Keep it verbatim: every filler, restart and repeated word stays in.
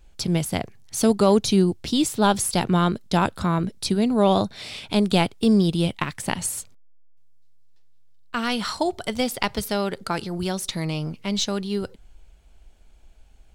to miss it. So go to peace love stepmom dot com to enroll and get immediate access. I hope this episode got your wheels turning and showed you